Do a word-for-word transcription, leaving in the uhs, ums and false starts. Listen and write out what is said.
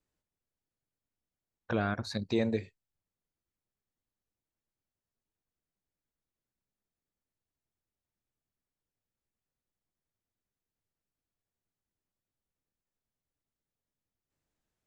Claro, se entiende.